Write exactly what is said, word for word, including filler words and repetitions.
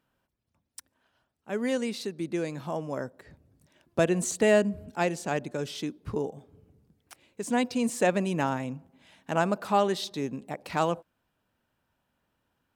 I really should be doing homework, but instead I decided to go shoot pool. It's nineteen seventy-nine, and I'm a college student at California.